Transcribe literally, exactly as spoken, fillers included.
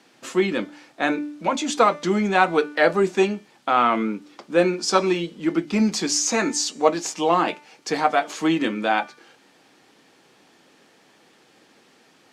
freedom. And once you start doing that with everything, um, then suddenly you begin to sense what it's like to have that freedom, that